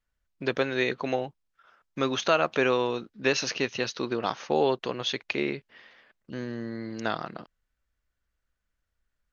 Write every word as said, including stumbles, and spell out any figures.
Depende de cómo me gustara, pero de esas que decías tú de una foto, no sé qué, mm, no, no.